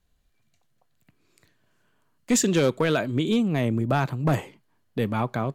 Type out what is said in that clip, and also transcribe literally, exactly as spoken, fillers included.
Kissinger quay lại Mỹ ngày mười ba tháng bảy để báo cáo